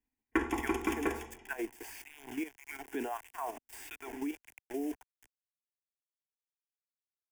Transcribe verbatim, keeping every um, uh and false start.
You're looking at us today to see you move in our hearts so that we can walk